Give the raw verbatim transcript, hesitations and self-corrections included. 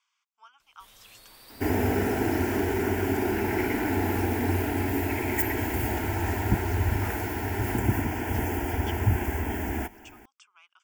One of the officers told